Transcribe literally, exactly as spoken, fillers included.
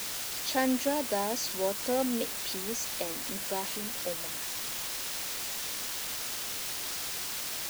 Chandra Das, Walter Makepeace and Ibrahim Omar.